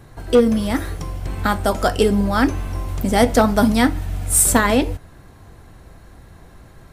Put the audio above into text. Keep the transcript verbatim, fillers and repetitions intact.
ilmiah atau keilmuan. Misalnya contohnya sains,